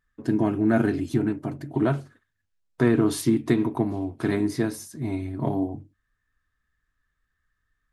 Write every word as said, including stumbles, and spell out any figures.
tengo alguna religión en particular, pero sí tengo como creencias eh, o